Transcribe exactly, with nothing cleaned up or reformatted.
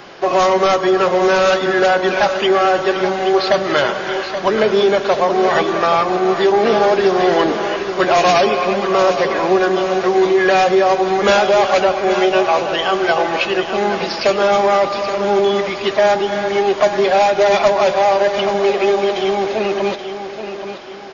قضوا ما بينهما إلا بالحق وأجل مسمى والذين كفروا عما أنذروا معرضون قل أرأيتم ما تدعون من دون الله أروني ماذا خلقوا من الأرض أم لهم شرك في السماوات ائتوني بكتاب من قبل هذا أو أثارة من علم إن كنتم